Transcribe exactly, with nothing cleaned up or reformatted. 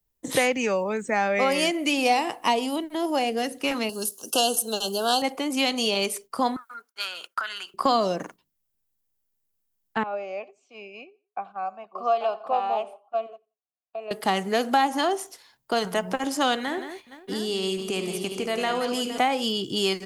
En serio, o sea, a Hoy ver. en día hay unos juegos que me gust- que es- me han llamado la atención y es con, eh, con licor. A ver, sí. Ajá, me gusta. Colocas, ¿Cómo? col- colocas los vasos con otra Ajá. persona y tienes que tirar la bolita y, y